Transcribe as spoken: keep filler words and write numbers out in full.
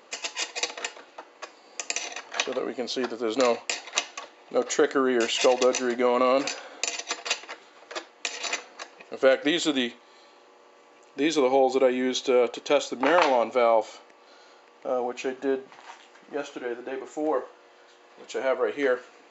so that we can see that there's no no trickery or skullduggery going on. In fact, these are the these are the holes that I used uh, to test the Marilon valve, uh, which I did yesterday, the day before, which I have right here.